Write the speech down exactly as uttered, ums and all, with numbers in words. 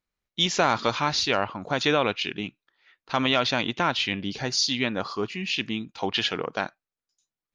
伊萨和哈希尔很快接到了指令，他们要向一大群离开戏院的荷军士兵投掷手榴弹。